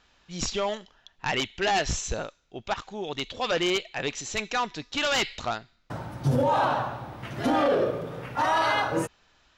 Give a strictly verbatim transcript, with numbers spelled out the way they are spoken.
mission. Allez, place au parcours des Trois Vallées avec ses cinquante kilomètres. trois, deux, un...